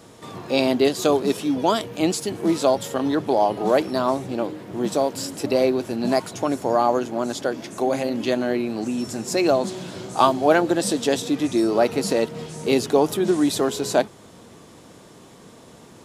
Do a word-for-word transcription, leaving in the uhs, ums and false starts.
And so if you want instant results from your blog right now, you know, results today within the next twenty-four hours, want to start to go ahead and generating leads and sales, um, what I'm going to suggest you to do, like I said, is go through the resources section.